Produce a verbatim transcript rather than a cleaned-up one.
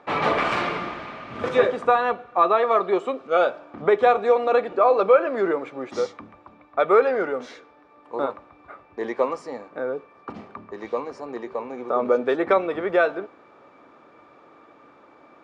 sekiz tane aday var diyorsun. Evet. Bekar diyor onlara gitti. Allah böyle mi yürüyormuş bu işler? Ha böyle mi yürüyormuş? Oğlum ha. Delikanlısın ya. Evet. Delikanlıysan delikanlı gibi. Tamam ben delikanlı gibi geldim.